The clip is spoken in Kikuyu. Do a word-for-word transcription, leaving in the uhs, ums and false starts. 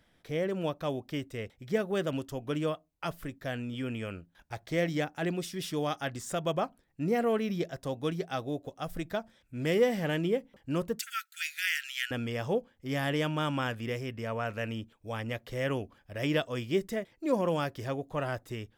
kerĩ mwaka ũkĩte gĩa gwetha mũtongoria wa African Union. Akeria arĩ mũciĩ ũcio wa Addis Ababa nĩ aroririe atongoria a gũkũ Afrika meyeheranie na ũteti wa kwĩgayania na mĩaho ya arĩa mamathire hĩndĩ ya wathani wa Nyakeru. Raila oigĩte nĩ ũhoro wa kĩeha gũkora atĩ